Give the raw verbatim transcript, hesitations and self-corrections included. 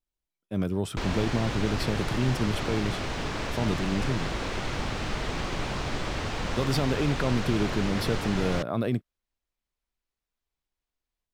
En met roster compleet maken wil ik zeggen drieëntwintig spelers van de drieëntwintig. Dat is aan de ene kant natuurlijk een ontzettende... Aan de ene